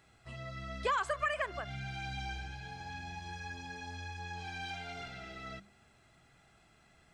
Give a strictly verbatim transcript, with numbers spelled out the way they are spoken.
क्या असर पड़ेगा इन पर?